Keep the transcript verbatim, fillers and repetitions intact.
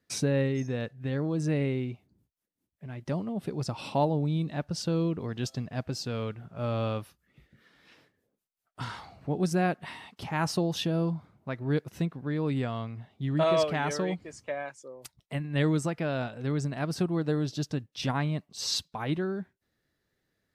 say that there was a, and I don't know if it was a Halloween episode or just an episode of, what was that Castle show? Like, re- think Real Young, Eureka's oh, Castle. Eureka's Castle. And there was like a, there was an episode where there was just a giant spider